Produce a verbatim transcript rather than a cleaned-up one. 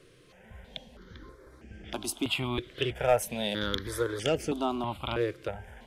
обеспечивают прекрасную визуализацию данного проекта.